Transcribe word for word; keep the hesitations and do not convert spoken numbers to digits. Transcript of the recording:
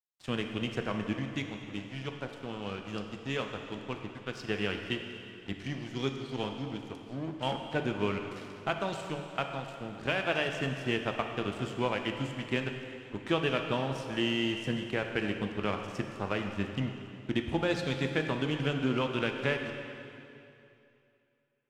électronique, ça permet de lutter contre les usurpations d'identité. En cas de contrôle, c'est plus facile à vérifier. Et puis, vous aurez toujours un double sur vous en cas de vol. Attention, attention, grève à la S N C F à partir de ce soir et tout ce week-end. Au cœur des vacances, les syndicats appellent les contrôleurs à cesser de travail. Ils estiment que les promesses qui ont été faites en deux mille vingt-deux lors de la grève